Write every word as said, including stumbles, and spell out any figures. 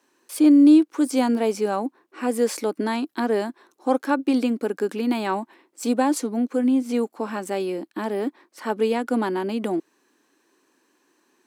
चिननि Fujian रायजोआव हाजो स्लोदनाय आरो हरखाब बिल्दिंफोर गोग्लैनायाव जिबा सुबुंफोरनि जिउ खहा जायो आरो साब्रैआ गोमानानै दं।